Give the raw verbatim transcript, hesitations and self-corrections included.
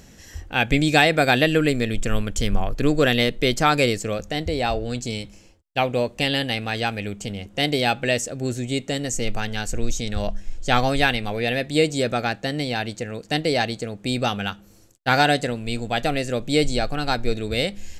啊，并比该把个来路里面路就那么听嘛，如果人来别查个的时候，但得要问清，老多干了那嘛也没路听呢，但得要 plus 不属于但那些把人家收钱哦，下个月呢嘛，我原来毕业季把个但得压力就那，但得压力就那比吧么啦。大家都知道美国把将来时候毕业季啊，可能个标准呗，